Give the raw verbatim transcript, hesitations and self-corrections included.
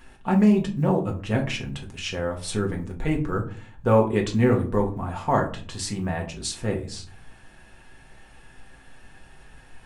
I made no objection to the sheriff serving the paper, though it nearly broke my heart to see Madge's face.